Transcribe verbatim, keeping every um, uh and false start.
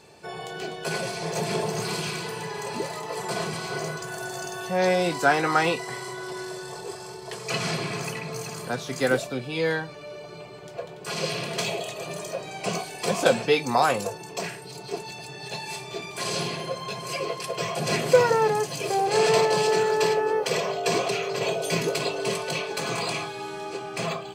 Okay, dynamite. That should get us through here. It's a big mine.